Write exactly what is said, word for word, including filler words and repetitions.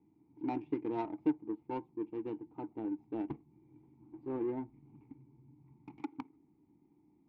managed to take it out, except for the slow switch. I got to cut that instead. So yeah.